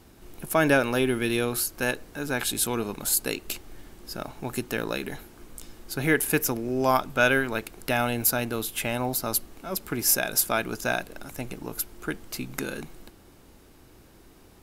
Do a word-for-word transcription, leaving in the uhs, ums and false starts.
You'll find out in later videos that that's actually sort of a mistake. So we'll get there later. So here it fits a lot better, like down inside those channels. I was, I was pretty satisfied with that. I think it looks pretty good.